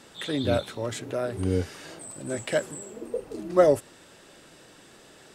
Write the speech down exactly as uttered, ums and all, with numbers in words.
Cleaned out twice a day. Yeah. And they kept well.